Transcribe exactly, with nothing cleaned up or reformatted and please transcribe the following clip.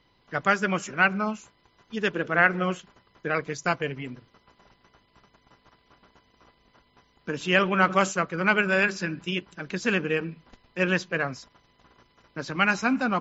capaç d'emocionar-nos i de preparar-nos per al que està per vindre. Però si hi ha alguna cosa que dona verdader sentit al que celebrem és l'esperança. La Setmana Santa no